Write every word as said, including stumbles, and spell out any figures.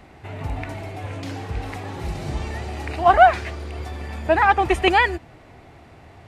Suara! Sana atong testingan.